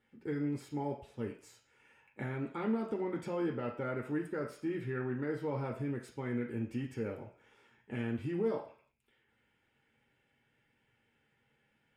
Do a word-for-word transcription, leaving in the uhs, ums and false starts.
in small plates. And I'm not the one to tell you about that. If we've got Steve here, we may as well have him explain it in detail. And he will.